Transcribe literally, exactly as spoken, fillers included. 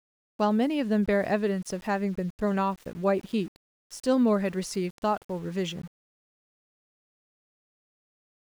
While many of them bear evidence of having been thrown off at white heat, still more had received thoughtful revision.